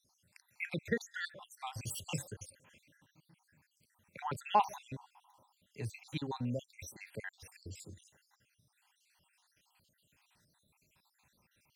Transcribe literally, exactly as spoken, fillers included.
A picture of God's justice. And what's awesome is that he will never see their excuses.